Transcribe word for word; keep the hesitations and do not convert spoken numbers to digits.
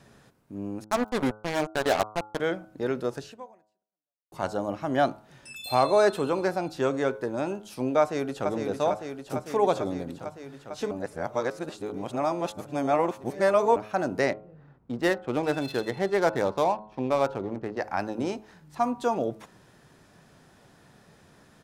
음, 삼십이천 원짜리 아파트를 예를 들어서 십억 원에 과정을 하면 과거에 조정 대상 지역이었을 때는 중과세율이 적용돼서 구 퍼센트가 적용됩니다. 하는데 이제 조정 대상 지역에 해제가 되어서 중과가 적용되지 않으니 삼 점 오 퍼센트